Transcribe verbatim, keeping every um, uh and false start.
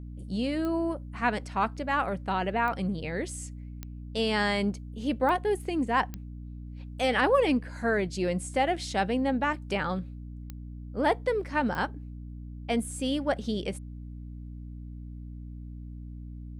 you haven't talked about or thought about in years. And he brought those things up. And I want to encourage you, instead of shoving them back down, let them come up and see what he is.